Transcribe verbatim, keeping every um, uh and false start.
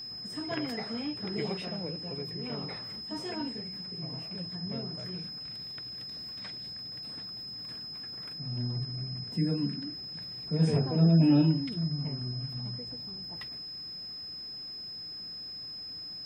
찬반이한테 그게 확실한 거예요? 사실하게 좀 부탁드립니다. 지금 그 사건은